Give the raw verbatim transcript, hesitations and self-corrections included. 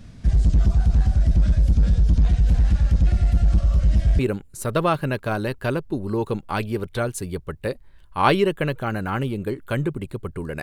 தாமிரம், சதவாஹன கால கலப்பு உலோகம் ஆகியவற்றால் செய்யப்பட்ட ஆயிரக்கணக்கான நாணயங்கள் கண்டுபிடிக்கப்பட்டுள்ளன.